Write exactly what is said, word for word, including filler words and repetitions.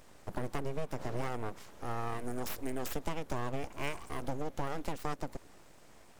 La qualità di vita che abbiamo uh, nei, nostri, nei nostri territori è, è dovuto anche al fatto che